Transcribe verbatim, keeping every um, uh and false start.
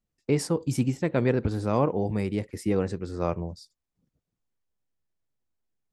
Eso, y si quisiera cambiar de procesador, o vos me dirías que siga con ese procesador nomás.